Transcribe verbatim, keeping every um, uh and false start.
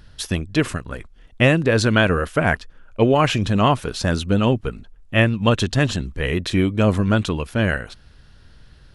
think differently. And as a matter of fact, a Washington office has been opened and much attention paid to governmental affairs.